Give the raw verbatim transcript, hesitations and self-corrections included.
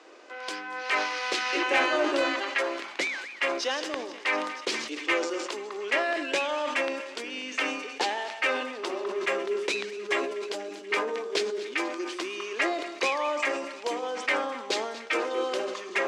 Jano, it was a cool and lovely breezy afternoon. You could feel it 'cause it was the month of June.